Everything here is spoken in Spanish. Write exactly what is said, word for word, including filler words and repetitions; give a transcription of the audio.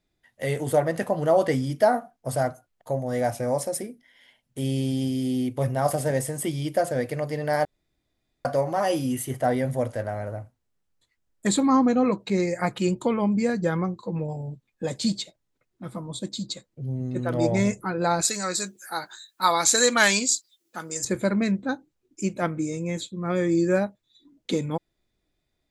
Eh, usualmente es como una botellita, o sea, como de gaseosa, así. Y pues nada, o sea, se ve sencillita, se ve que no tiene nada de toma y sí está bien fuerte, la verdad. Eso es más o menos lo que aquí en Colombia llaman como la chicha, la famosa chicha, que Mm, también es- No. la hacen a veces a, a base de maíz, también se fermenta y también es una bebida que no